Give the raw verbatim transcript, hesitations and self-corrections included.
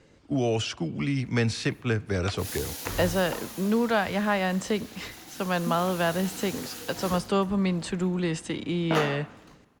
uoverskuelige, men simple hverdagsopgave? Altså, nu der, jeg har jeg en ting, som er en meget hverdagsting, som har stået på min to-do-liste i, øh,